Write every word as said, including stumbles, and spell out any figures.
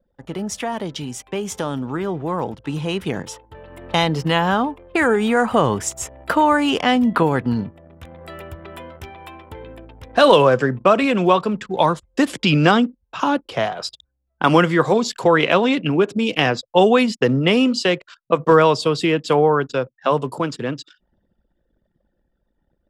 marketing strategies based on real-world behaviors. And now, here are your hosts, Corey and Gordon. Hello, everybody, and welcome to our fifty-ninth podcast. I'm one of your hosts, Corey Elliott, and with me, as always, the namesake of Burrell Associates, or it's a hell of a coincidence,